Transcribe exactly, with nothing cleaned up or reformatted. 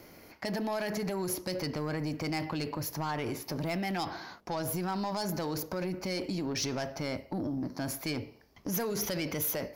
Kada morate da uspete da uradite nekoliko stvari istovremeno, pozivamo vas da usporite i uživate u umetnosti. Zaustavite se,